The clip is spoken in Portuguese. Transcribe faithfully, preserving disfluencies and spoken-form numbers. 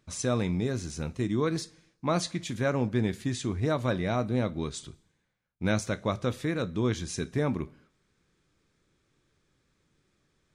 parcela em meses anteriores, mas que tiveram o benefício reavaliado em agosto. Nesta quarta-feira, dois de setembro,